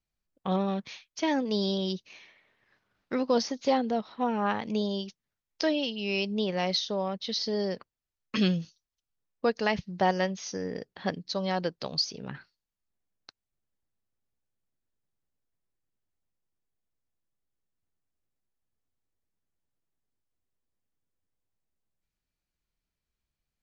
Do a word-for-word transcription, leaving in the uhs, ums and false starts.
哦，这样你如果是这样的话，你对于你来说，就是 work-life balance 是很重要的东西嘛？